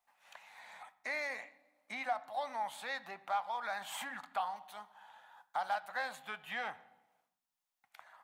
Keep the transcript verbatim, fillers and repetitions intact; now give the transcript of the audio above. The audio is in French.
Et il a prononcé des paroles insultantes à l'adresse de Dieu.